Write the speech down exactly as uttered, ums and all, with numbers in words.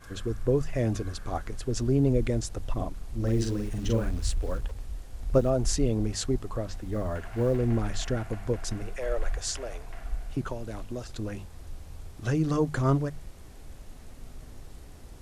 with both hands in his pockets, was leaning against the pump, lazily enjoying the sport. But on seeing me sweep across the yard, whirling my strap of books in the air like a sling, he called out lustily, "Lay low, Conwick."